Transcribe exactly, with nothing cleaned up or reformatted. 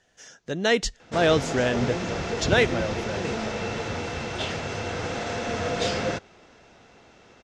The night, my old friend. Tonight, my old friend.